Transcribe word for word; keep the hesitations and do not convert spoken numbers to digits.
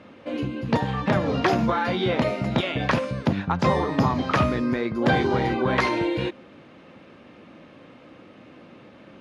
Harold Boomba, yeah, yeah. I told him I'm coming, make way, way, way.